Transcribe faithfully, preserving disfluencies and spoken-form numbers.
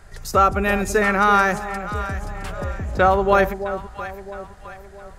Stopping in and saying hi. Tell the wife.